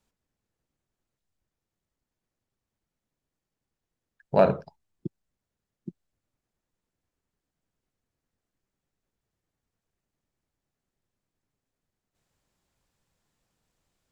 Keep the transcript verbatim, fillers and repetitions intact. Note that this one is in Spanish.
Cuarto.